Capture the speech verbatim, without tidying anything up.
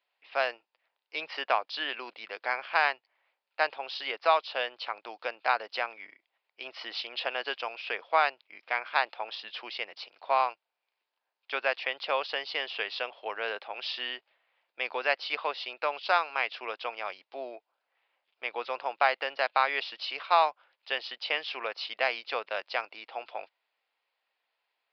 分，因此导致陆地的干旱，但同时也造成强度更大的降雨，因此形成了这种水患与干旱同时出现的情况。就在全球深陷水深火热的同时，美国在气候行动上迈出了重要一步。美国总统拜登在八月十七号正式签署了期待已久的降低通膨